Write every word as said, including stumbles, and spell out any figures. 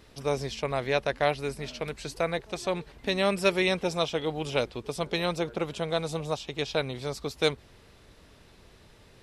Każda zniszczona wiata, każdy zniszczony przystanek to są pieniądze wyjęte z naszego budżetu. To są pieniądze, które wyciągane są z naszej kieszeni. W związku z tym